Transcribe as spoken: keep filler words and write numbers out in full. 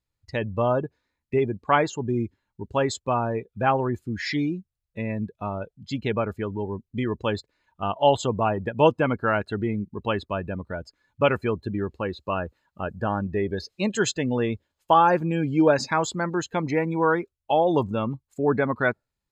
Ted Budd. David Price will be replaced by Valerie Foushee, and uh, G K Butterfield will re- be replaced uh, also by, de- both Democrats are being replaced by Democrats. Butterfield to be replaced by uh, Don Davis. Interestingly, five new U S House members come January, all of them for Democrats.